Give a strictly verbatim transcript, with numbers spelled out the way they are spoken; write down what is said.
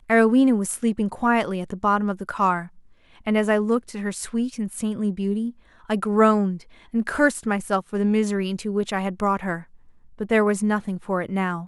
Arowena was sleeping quietly at the bottom of the car, and as I looked at her sweet and saintly beauty, I groaned and cursed myself for the misery into which I had brought her. But there was nothing for it now.